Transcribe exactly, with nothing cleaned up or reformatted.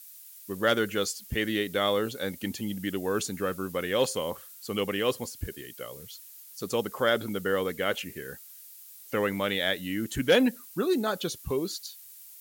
would rather just pay the eight dollars and continue to be the worst and drive everybody else off, so nobody else wants to pay the eight dollars. So it's all the crabs in the barrel that got you here, throwing money at you to then really not just post